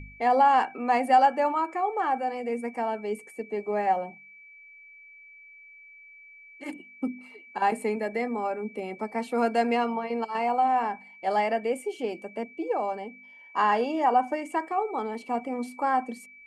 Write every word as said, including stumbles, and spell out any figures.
Ela, mas ela deu uma acalmada, né, desde aquela vez que você pegou ela. Ai, você ainda demora um tempo. A cachorra da minha mãe lá, ela, ela era desse jeito, até pior, né? Aí ela foi se acalmando. Acho que ela tem uns quatro,